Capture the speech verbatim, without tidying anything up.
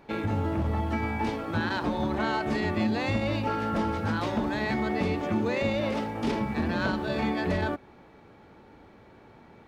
My own heart's a delay. I won't have my nature way, and I beg I never.